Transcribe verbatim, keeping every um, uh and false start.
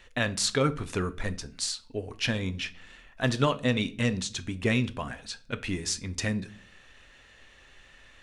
and scope of the repentance or change, and not any end to be gained by it, appears intended.